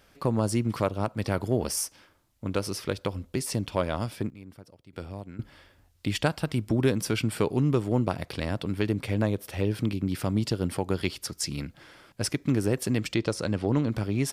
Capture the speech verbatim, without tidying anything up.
Komma sieben Quadratmeter groß. Und das ist vielleicht doch ein bisschen teuer, finden jedenfalls auch die Behörden. Die Stadt hat die Bude inzwischen für unbewohnbar erklärt und will dem Kellner jetzt helfen, gegen die Vermieterin vor Gericht zu ziehen. Es gibt ein Gesetz, in dem steht, dass eine Wohnung in Paris